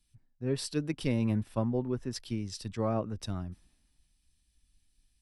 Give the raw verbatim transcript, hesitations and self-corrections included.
There stood the king and fumbled with his keys to draw out the time.